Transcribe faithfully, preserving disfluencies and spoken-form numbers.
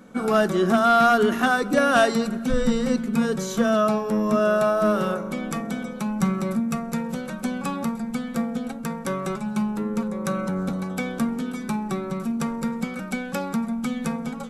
وجه الحقايق فيك متشوه،